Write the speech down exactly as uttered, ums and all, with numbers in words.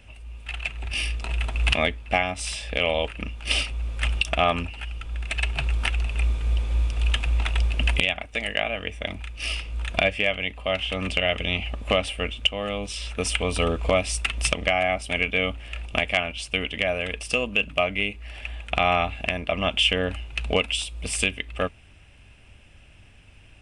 like pass, it'll open. Um, yeah, I think I got everything. Uh, if you have any questions or have any requests for tutorials, this was a request some guy asked me to do, and I kind of just threw it together. It's still a bit buggy, uh, and I'm not sure which specific purpose